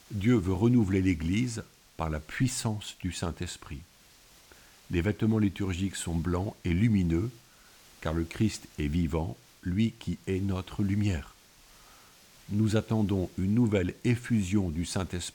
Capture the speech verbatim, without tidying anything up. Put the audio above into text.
Dieu veut renouveler l'Église par la puissance du Saint-Esprit. Les vêtements liturgiques sont blancs et lumineux, car le Christ est vivant, lui qui est notre lumière. Nous attendons une nouvelle effusion du Saint-Esprit